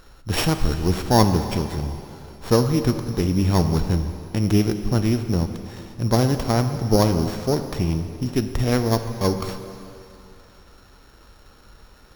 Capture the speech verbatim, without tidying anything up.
The shepherd was fond of children, so he took the baby home with him, and gave it plenty of milk, and by the time the boy was fourteen, he could tear up oaks